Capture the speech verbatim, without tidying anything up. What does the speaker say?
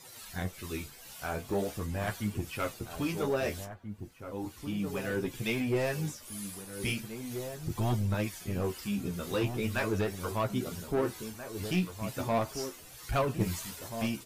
actually. Uh, goal from Matthew Tkachuk between uh, the legs. O T winner. The Canadiens beat the Golden Knights in O T in the late game. That was it for hockey on the court. Heat beat the Hawks. Pelicans beat